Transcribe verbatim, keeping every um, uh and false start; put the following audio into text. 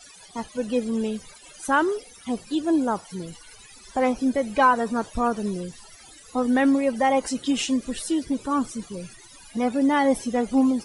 have forgiven me. Some have even loved me. But I think that God has not pardoned me, for the memory of that execution pursues me constantly, and every night I see that woman's